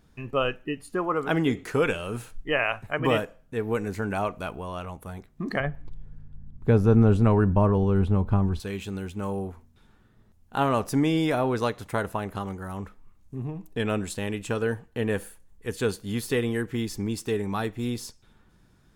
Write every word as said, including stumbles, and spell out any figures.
But it still would have... I mean, you could have. Yeah. I mean, but it, it wouldn't have turned out that well, I don't think. Okay. Because then there's no rebuttal, there's no conversation, there's no... I don't know. To me, I always like to try to find common ground mm-hmm. and understand each other. And if it's just you stating your piece, me stating my piece,